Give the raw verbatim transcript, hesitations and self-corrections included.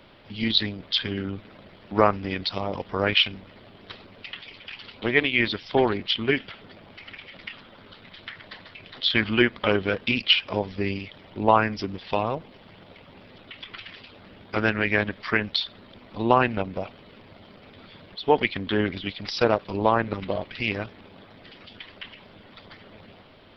using to run the entire operation. We're going to use a for each loop to loop over each of the lines in the file, and then we're going to print a line number. So what we can do is we can set up a line number up here,